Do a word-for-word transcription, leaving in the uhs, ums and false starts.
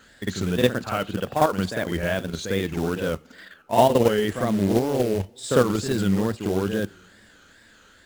of the different types of departments that we have in the state of Georgia, all the way from rural services in North Georgia